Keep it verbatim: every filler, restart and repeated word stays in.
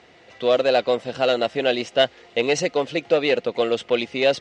Actuar de la concejala nacionalista en ese conflicto abierto con los policías